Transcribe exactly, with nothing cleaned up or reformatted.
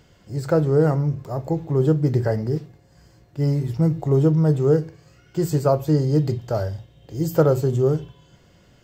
इसका जो है हम आपको क्लोजअप भी दिखाएंगे कि इसमें क्लोजअप में जो है किस हिसाब से ये दिखता है। तो इस तरह से जो है